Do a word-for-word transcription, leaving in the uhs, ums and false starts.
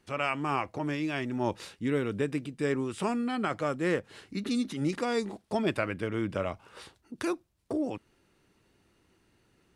それはまあ米以外にもいろいろ出てきている。そんな中でいちにちにかい米食べてる言うたら結構